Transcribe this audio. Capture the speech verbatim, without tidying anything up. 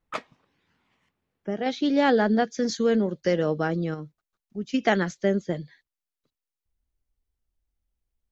Perrexila landatzen zuen urtero, baino, gutxitan hazten zen.